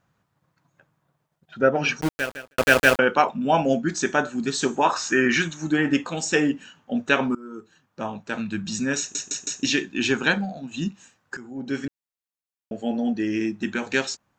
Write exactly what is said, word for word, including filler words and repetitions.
Tout d'abord, je vous ne permets pas. Moi, mon but, c'est pas de vous décevoir, c'est juste de vous donner des conseils en termes, euh, ben, en termes de business. J'ai j'ai vraiment envie que vous deveniez en vendant des, des burgers.